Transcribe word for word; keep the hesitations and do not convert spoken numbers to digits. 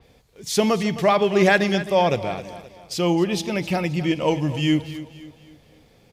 Some of you probably hadn't even thought about it. So we're just going to kind of give you an overview.